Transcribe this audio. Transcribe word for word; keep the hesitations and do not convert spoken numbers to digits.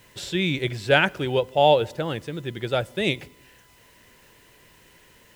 See exactly what Paul is telling Timothy, because I think